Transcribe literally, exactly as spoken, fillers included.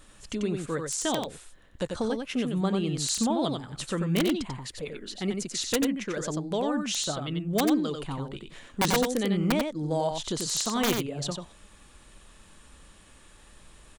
doing for itself the collection of money in small amounts from many taxpayers and its expenditure as a large sum in one locality results in a net loss to society as a whole.